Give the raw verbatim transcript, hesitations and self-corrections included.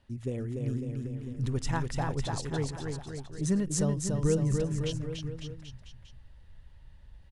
very, very, very, and to attack that which is great is in itself a brilliant action.